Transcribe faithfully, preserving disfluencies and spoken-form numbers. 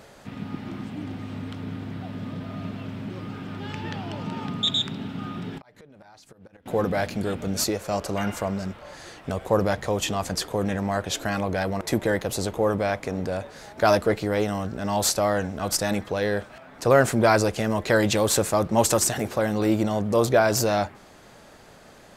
I couldn't have asked for a better quarterbacking group in the C F L to learn from than, you know, quarterback coach and offensive coordinator Marcus Crandall, guy won two Kerry Cups as a quarterback, and uh, a guy like Ricky Ray, you know, an all-star and outstanding player. To learn from guys like him, you know, Kerry Joseph, out, most outstanding player in the league, you know, those guys. Uh,